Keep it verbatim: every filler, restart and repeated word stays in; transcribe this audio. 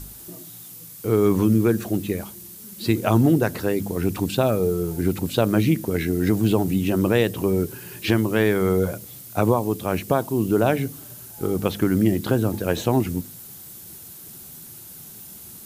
euh, vos nouvelles frontières. C'est un monde à créer, quoi. Je trouve ça, euh, je trouve ça magique, quoi. Je, je vous envie. J'aimerais être, euh, j'aimerais euh, avoir votre âge, pas à cause de l'âge, euh, parce que le mien est très intéressant. Je vous